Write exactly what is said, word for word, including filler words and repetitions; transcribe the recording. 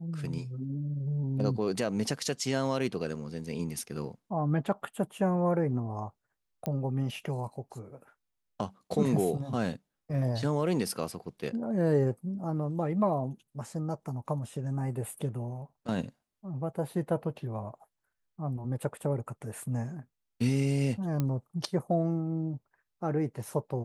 国。なんかこう、じゃあめちゃくちゃ治安悪いとかでも全然いいんですけど、あ、めちゃくちゃ治安悪いのは、コンゴ民主共和国あ、コンゴ、ですね。はい。ええ。治安悪いんですか、あそこって。いやいやいや、あの、まあ、今はマシになったのかもしれないですけど、はい。私いた時は、あの、めちゃくちゃ悪かったですね。ええあの、基本、歩いて外